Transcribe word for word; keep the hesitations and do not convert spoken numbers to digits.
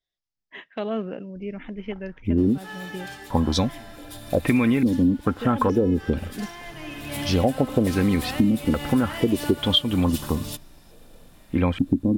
خلاص بقى المدير، ما حدش يقدر يتكلم Oui, بعد المدير. trente-deux ans, a témoigné lors d'un entretien accordé à l'E P A. J'ai rencontré mes amis au cinéma pour la première fois depuis l'obtention de mon diplôme. Il a ensuite été